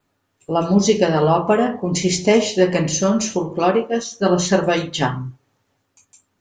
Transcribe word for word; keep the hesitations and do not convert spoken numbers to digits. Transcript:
La música de l'òpera consisteix de cançons folklòriques de l'Azerbaidjan.